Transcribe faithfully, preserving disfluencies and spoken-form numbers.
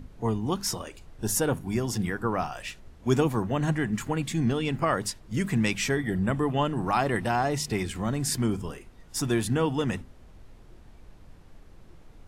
or looks like, the set of wheels in your garage. With over one hundred twenty-two million parts, you can make sure your number one ride or die stays running smoothly, so there's no limit